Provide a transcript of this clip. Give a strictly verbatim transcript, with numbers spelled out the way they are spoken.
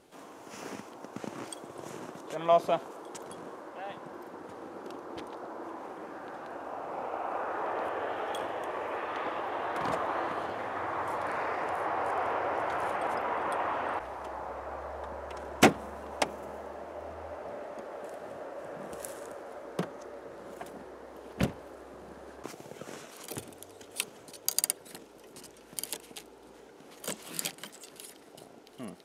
Känn Lasse. Nej.